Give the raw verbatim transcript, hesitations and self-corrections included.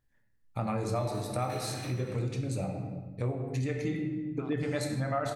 analisar os resultados e depois otimizar. Eu diria que eu devo minha, minha maior